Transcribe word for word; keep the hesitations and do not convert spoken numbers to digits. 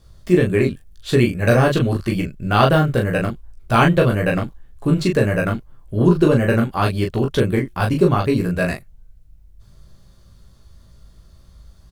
சித்திரங்களில் ஸ்ரீ நடராஜ மூர்த்தியின் நாதாந்த நடனம், தாண்டவ நடனம், குஞ்சித நடனம், ஊர்த்வ நடனம் ஆகிய தோற்றங்கள் அதிகமாக இருந்தன.